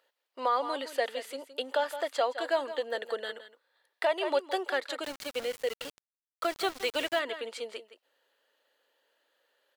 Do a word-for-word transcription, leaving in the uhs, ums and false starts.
మామూలు సర్వీసింగ్ ఇంకాస్త చౌకగా ఉంటుందనుకున్నాను, కానీ మొత్తం ఖర్చు గురించి వినేసరికి కొంచెం దిగులుగా అనిపించింది.